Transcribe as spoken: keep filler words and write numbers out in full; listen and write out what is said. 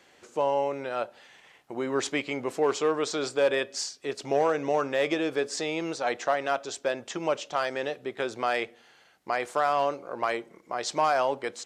Phone, uh, we were speaking before services that it's it's more and more negative, it seems. I try not to spend too much time in it because my my frown or my, my smile gets